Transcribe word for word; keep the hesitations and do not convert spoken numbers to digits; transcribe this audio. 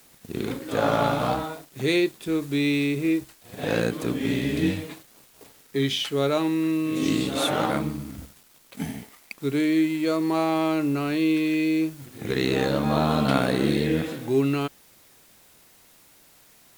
Yukta Hetubhi Hetubhi Ishwaram Ishwaram Griyamanai Griyamanai Guna